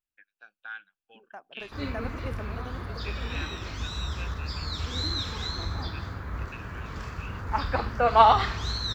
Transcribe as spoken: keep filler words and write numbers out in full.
Santana, ¿por qué? Respétame porque estamos hablando de acampado.